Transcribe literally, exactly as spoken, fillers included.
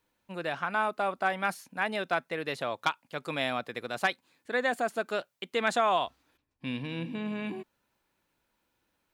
で鼻歌を歌います。何を歌ってるでしょうか。曲名を当ててください。それでは早速いってみましょう。